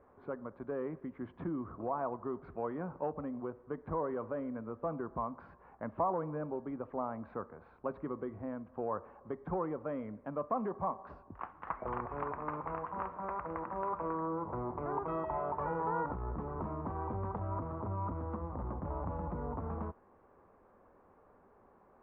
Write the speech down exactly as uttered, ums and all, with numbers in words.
Segment today features two wild groups for you, opening with Victoria Vane and the Thunderpunks, and following them will be the Flying Circus. Let's give a big hand for Victoria Vane and the Thunderpunks.